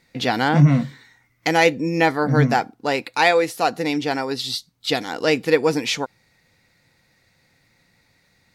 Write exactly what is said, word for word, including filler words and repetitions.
Jenna. Mm-hmm. And I'd never heard mm-hmm. that. Like, I always thought the name Jenna was just Jenna. Like, that it wasn't short.